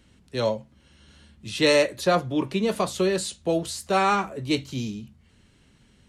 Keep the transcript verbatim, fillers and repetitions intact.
jo, že třeba v Burkině Faso je spousta dětí,